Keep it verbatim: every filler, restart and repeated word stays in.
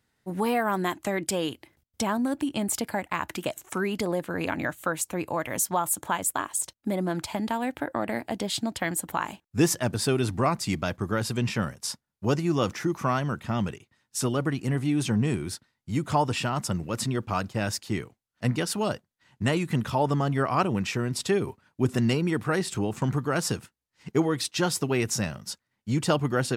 Where on that third date? Download the Instacart app to get free delivery on your first three orders while supplies last. Minimum ten dollars per order. Additional terms apply. This episode is brought to you by Progressive Insurance. Whether you love true crime or comedy, celebrity interviews or news, you call the shots on what's in your podcast queue. And guess what? Now you can call them on your auto insurance too with the Name Your Price tool from Progressive. It works just the way it sounds. You tell Progressive